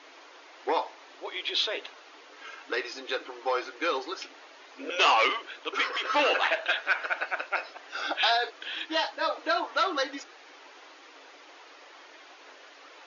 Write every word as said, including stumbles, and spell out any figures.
What? What you just said. Ladies and gentlemen, boys and girls, listen. No, the bit before that. um, yeah, no, no, no, ladies.